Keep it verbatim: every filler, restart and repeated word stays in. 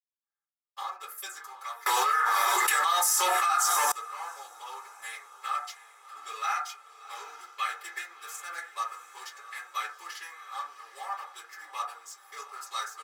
On the physical controller, we can also pass from the normal mode named notch to the latch mode by keeping the select button pushed and by pushing on one of the three buttons filter slicer